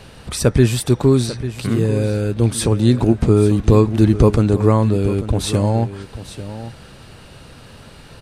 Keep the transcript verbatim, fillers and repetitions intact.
qui s'appelait Juste Cause, qui est euh, donc sur l'île, groupe euh, hip-hop, de l'hip-hop underground euh, conscient.